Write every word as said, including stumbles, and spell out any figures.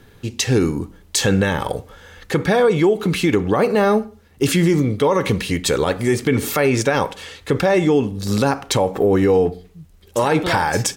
to now. Compare your computer right now, if you've even got a computer, like it's been phased out. Compare your laptop or your tablet. iPad